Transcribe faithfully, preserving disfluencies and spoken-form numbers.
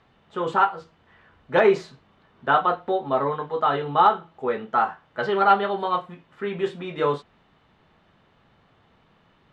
So, sa, guys, dapat po marunong po tayong magkwenta. Kasi marami akong mga previous videos